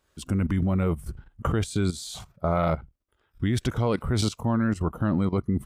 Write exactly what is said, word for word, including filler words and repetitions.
is going to be one of Chris's, uh, we used to call it Chris's Corners. We're currently looking